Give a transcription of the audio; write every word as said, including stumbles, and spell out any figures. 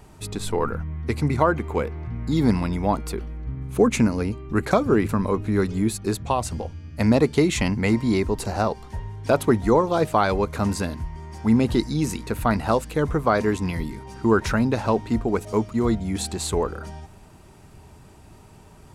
disorder. It can be hard to quit, even when you want to. Fortunately, recovery from opioid use is possible, and medication may be able to help. That's where Your Life Iowa comes in. We make it easy to find healthcare providers near you who are trained to help people with opioid use disorder.